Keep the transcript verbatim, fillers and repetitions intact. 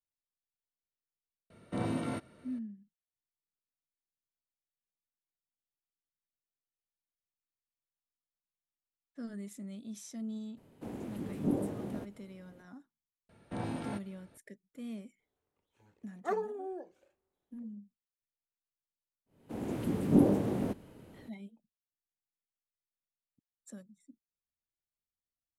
うん。そうですね。一緒に、なんかいつも食べてるような料理を作って、なんて言うんだろう。うん。はい。そうです。